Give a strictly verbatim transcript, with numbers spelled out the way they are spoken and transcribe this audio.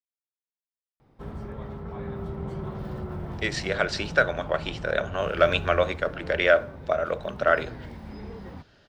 Y si es alcista, como es bajista, digamos, ¿no? La misma lógica aplicaría para lo contrario.